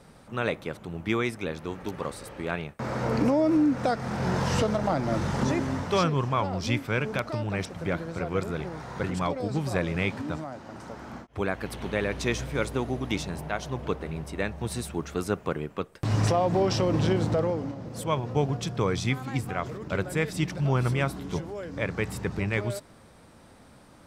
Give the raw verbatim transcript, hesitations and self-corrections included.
На леки автомобила изглежда в добро състояние. Но так, все нормално. Той е нормално жив е, ръката му нещо бяха превързали. Преди малко го взе линейката. Полякът споделя, че е шофьор с дългогодишен стаж, но пътен инцидент му се случва за първи път. Слава Богу, че он жив, здоров. Слава Богу, че той е жив и здрав. Ръце, всичко му е на мястото. Ербеците при него